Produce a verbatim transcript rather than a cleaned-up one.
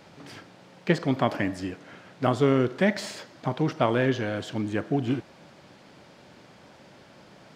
Qu'est-ce qu'on est en train de dire? Dans un texte, tantôt je parlais je, sur une diapo du,